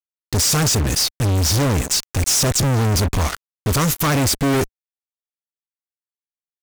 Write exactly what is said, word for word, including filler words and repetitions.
decisiveness, and resilience that sets Marines apart. With our fighting spirit,